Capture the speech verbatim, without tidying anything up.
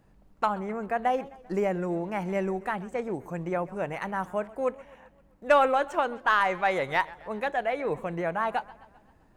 ตอนนี้มึงก็ได้เรียนรู้ไงเรียนรู้การที่จะอยู่คนเดียวเผื่อในอนาคตกูโดนรถชนตายไปอย่างเงี้ยมึงก็จะได้อยู่คนเดียวได้ก็